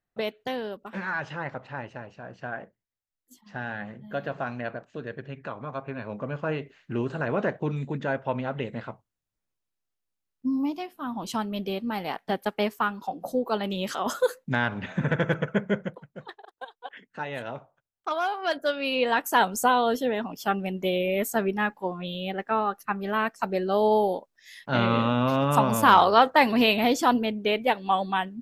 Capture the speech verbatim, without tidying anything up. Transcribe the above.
เบเตอร์ปะอ่าใช่ครับใช่ใช่ใช่ใช่ใช่ใช่ก็จะฟังแนวแบบส่วนใหญ่เป็นเพลงเก่ามากครับเพลงไหนผมก็ไม่ค่อยรู้เท่าไหร่ว่าแต่คุณคุณจอยพอมีอัปเดตไหมครับไม่ได้ฟังของชอนเมนเดสใหม่เลยอะแต่จะไปฟังของคู่กรณีเขา นั่นใครอะครับเพราะว่ามันจะมีรักสามเศร้าใช่ไหมของชอนเมนเดสซาวินาโกเมสแล้วก็คามิล่าคาเบโลอ๋อเออสองสาวก็แต่งเพลงให้ชอนเมนเดสอย่างเมามัน